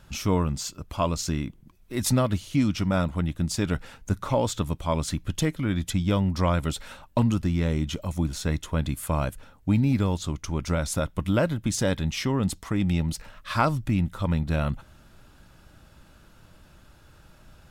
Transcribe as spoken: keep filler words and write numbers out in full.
insurance policy, it's not a huge amount when you consider the cost of a policy, particularly to young drivers under the age of, we'll say, twenty-five. We need also to address that. But let it be said, insurance premiums have been coming down.